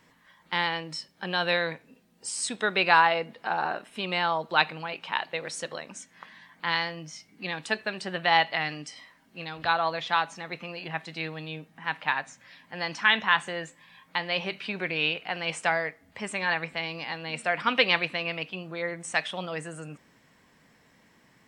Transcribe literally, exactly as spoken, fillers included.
and another super big-eyed uh, female black and white cat. They were siblings. And, you know, took them to the vet and, you know, got all their shots and everything that you have to do when you have cats. And then time passes, and they hit puberty, and they start pissing on everything, and they start humping everything and making weird sexual noises. And